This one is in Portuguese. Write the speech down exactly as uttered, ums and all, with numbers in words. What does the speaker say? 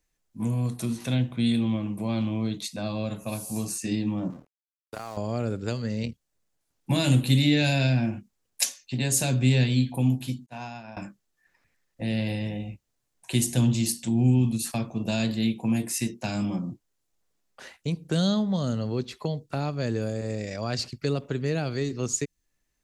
Ô, tudo tranquilo, mano. Boa noite. Da hora falar com você, mano. Da hora também. Mano, queria queria saber aí como que tá é, questão de estudos, faculdade aí, como é que você tá, mano? Então, mano, vou te contar, velho. É, eu acho que pela primeira vez você